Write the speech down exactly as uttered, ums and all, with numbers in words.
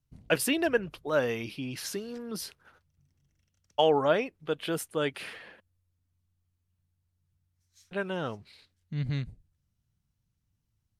I've seen him in play. He seems all right, but just like I don't know. Mm-hmm.